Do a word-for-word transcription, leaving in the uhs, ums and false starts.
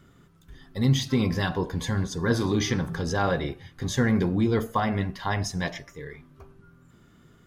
An interesting example concerns the resolution of causality concerning the Wheeler-Feynman time-symmetric theory.